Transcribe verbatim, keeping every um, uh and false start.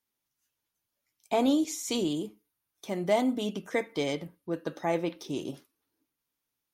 Any "C" can then be decrypted with the private key.